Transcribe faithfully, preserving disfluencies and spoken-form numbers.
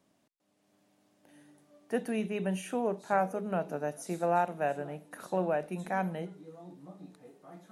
Dydw i ddim yn siŵr pa ddiwrnod oeddet ti fel arfer yn eu chlywed hi'n canu.